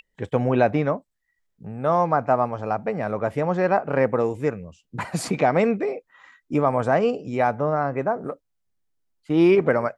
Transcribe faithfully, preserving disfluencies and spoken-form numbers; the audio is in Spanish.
que esto es muy latino, no matábamos a la peña, lo que hacíamos era reproducirnos. Básicamente íbamos ahí y a toda, ¿qué tal? Sí, pero